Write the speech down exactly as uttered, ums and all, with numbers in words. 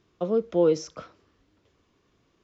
поиск